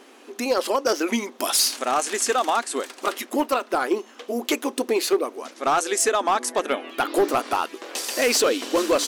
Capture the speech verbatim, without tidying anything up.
tem as rodas limpas. Fras-lhe Ceramax, ué. Pra te contratar, hein? O que é que eu tô pensando agora? Fras-lhe Ceramax, patrão. Tá contratado. É isso aí. Quando as